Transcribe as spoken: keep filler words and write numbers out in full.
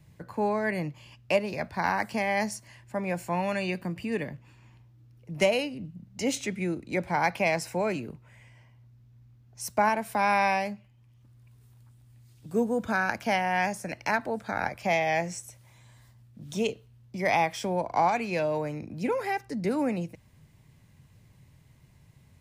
record and edit your podcast from your phone or your computer. They distribute your podcast for you. Spotify, Google Podcasts, and Apple Podcasts get your actual audio, and you don't have to do anything.